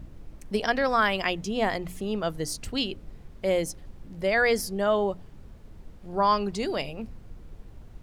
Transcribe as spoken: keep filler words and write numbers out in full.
the underlying idea and theme of this tweet is there is no wrongdoing